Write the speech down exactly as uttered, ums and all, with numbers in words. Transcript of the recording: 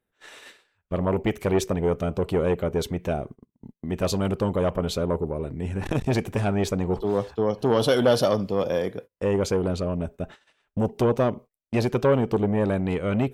Varmaan ollut pitkä lista niin kuin jotain Tokio eikä ties mitä, mitä sanoja nyt onkaan Japanissa elokuvalle, niin, ja sitten tehdään niistä... Niin kuin... tuo, tuo, tuo se yleensä on tuo eikä. Eikä se yleensä on, että... Mut tuota, ja sitten toinen tuli mieleen, niin Nick